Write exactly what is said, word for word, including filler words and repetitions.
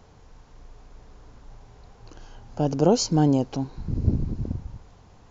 подбрось монету